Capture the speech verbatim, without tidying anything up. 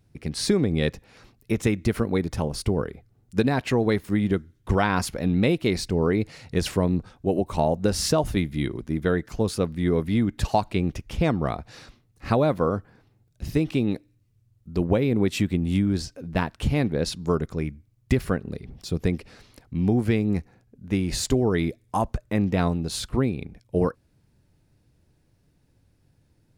consuming it, it's a different way to tell a story. The natural way for you to grasp and make a story is from what we'll call the selfie view, the very close-up view of you talking to camera. However, thinking the way in which you can use that canvas vertically differently. So think moving the story up and down the screen, or